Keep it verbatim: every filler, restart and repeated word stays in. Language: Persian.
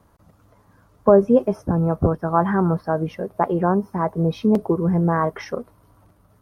بازی اسپانیا و پرتغال هم مساوی شد و ایران صدرنشین گروه مرگ شد.